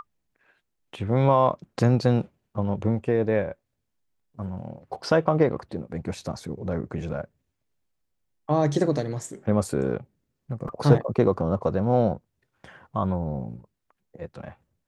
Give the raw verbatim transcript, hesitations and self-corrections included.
自分は全然、あの、文系で、あの、国際関係学っていうのを勉強してたんですよ、大学時代。ああ、聞いたことあります。あります。なんか国際はい。関係学の中でも、あの、えっとね、